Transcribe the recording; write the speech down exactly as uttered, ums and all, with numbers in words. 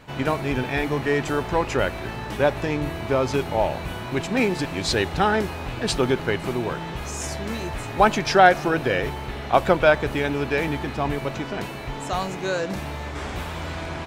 You don't need an angle gauge or a protractor. That thing does it all, which means that you save time and still get paid for the work. Sweet. Why don't you try it for a day? I'll come back at the end of the day and you can tell me what you think. Sounds good.